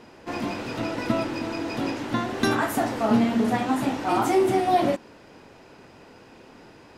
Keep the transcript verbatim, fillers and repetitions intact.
暑さとかはね、ございませんか？全然ないです。